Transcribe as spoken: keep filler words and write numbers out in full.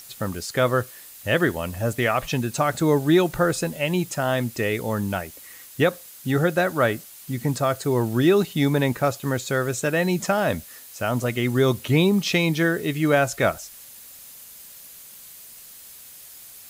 From Discover, everyone has the option to talk to a real person anytime, day or night. Yep, you heard that right. You can talk to a real human in customer service at any time. Sounds like a real game changer if you ask us.